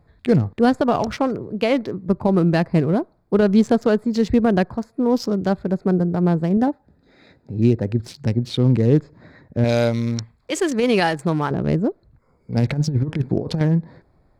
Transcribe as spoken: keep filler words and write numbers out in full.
Genau. Du hast aber auch schon Geld bekommen im Berghain, oder? Oder wie ist das so als D J? Spielt man da kostenlos und dafür, dass man dann da mal sein darf? Nee, da gibt's, da gibt's schon Geld. Ähm, ist es weniger als normalerweise? Na, ich kann es nicht wirklich beurteilen.